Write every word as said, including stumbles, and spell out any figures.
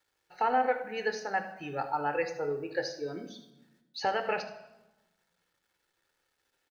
Fa la recollida selectiva a la resta d'ubicacions, s'ha de prestar